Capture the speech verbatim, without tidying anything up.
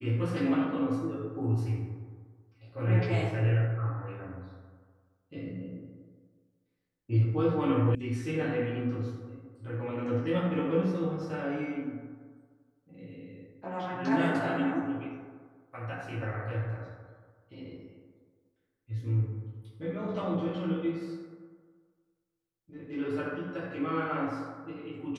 Y después el más conocido es Cursi, es con el que Ok. salió la fama, digamos. Eh, y después, bueno, pues, decenas de minutos eh, recomendándote temas, pero con eso vas a ir eh, Para arrancar está blindada a lo bueno. que es fantasía, para arrancar estás. Eh, es un, me, me gusta mucho, de hecho, lo- es de, de los artistas que más eh, escucho